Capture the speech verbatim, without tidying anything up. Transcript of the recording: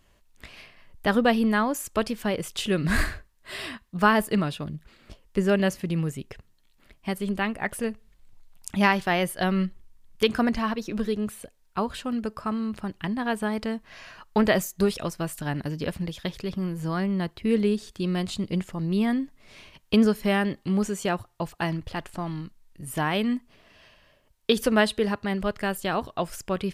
Darüber hinaus, Spotify ist schlimm. War es immer schon. Besonders für die Musik. Herzlichen Dank, Axel. Ja, ich weiß, ähm, den Kommentar habe ich übrigens auch schon bekommen von anderer Seite und da ist durchaus was dran. Also die Öffentlich-Rechtlichen sollen natürlich die Menschen informieren. Insofern muss es ja auch auf allen Plattformen sein. Ich zum Beispiel habe meinen Podcast ja auch auf Spotify